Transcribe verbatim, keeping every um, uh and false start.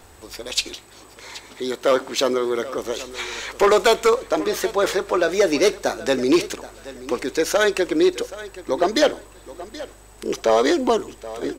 funciona Chile. Que yo estaba escuchando algunas cosas ahí. Por lo tanto, también se puede hacer por la vía directa del ministro, porque ustedes saben que el ministro lo cambiaron. No estaba bien, bueno.